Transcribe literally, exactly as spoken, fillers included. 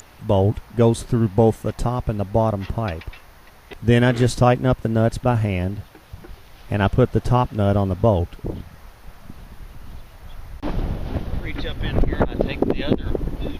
bolt goes through both the top and the bottom pipe. Then I just tighten up the nuts by hand, and I put the top nut on the bolt. Reach up in here and I take the other boot